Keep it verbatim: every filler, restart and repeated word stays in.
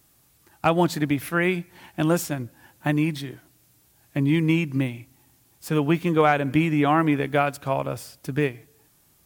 I want you to be free. And listen, I need you. And you need me so that we can go out and be the army that God's called us to be.